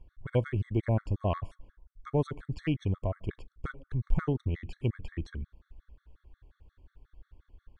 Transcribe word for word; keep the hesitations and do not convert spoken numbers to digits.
whenever he began to laugh. There was a contagion about it that compelled me to imitate him.